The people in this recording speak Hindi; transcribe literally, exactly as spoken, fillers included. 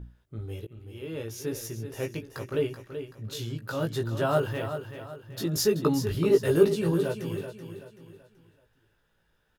मेरे लिए ऐसे सिंथेटिक कपड़े जी का जंजाल हैं जिनसे गंभीर एलर्जी हो जाती है।